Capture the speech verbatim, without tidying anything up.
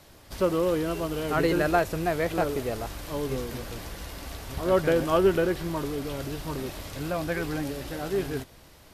ಅದು ಏನಪ್ಪ ಅಂದರೆ ನೋಡಿ ಇಲ್ಲೆಲ್ಲ ಸುಮ್ಮನೆ ವೇಸ್ಟ್ ಆಗ್ತಿದೆಯಲ್ಲ. ಹೌದು ಹೌದು, ನಾವು ಡೈರೆಕ್ಷನ್ ಮಾಡಬೇಕು, ಅಡ್ಜಸ್ಟ್ ಮಾಡಬೇಕು, ಎಲ್ಲ ಒಂದೇ ಕಡೆ ಬೀಳಂಗೆ ಅದೇ